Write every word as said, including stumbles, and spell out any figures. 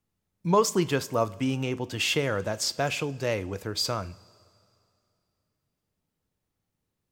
Mostly just loved being able to share that special day with her son.